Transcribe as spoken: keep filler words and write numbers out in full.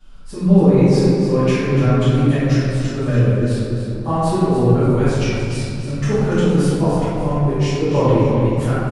Some boys, loitering round the entrance to the meadows, answered all her questions and took her to the spot upon which the body had been found.